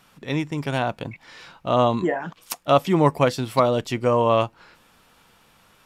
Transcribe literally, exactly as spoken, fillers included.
anything could happen. Um, yeah. A few more questions before I let you go. Uh,